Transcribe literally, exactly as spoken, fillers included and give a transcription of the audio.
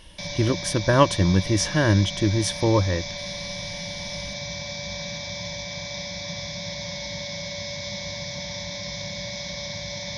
He looks about him with his hand to his forehead.